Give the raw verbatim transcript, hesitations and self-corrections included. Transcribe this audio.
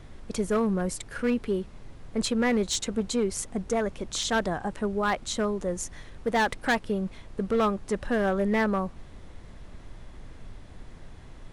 It is almost creepy, and she managed to produce a delicate shudder of her white shoulders without cracking the Blanc de Pearl enamel.